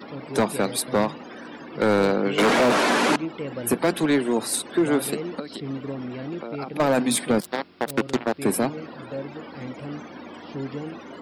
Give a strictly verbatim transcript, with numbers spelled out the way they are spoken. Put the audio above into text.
de refaire du sport. Euh, je pas... C'est pas tous les jours ce que je fais. Okay. Euh, à part la musculation, je fais ça.